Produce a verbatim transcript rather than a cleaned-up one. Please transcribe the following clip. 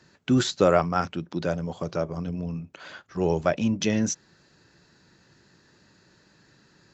دوست دارم محدود بودن مخاطبانمون رو و این جنس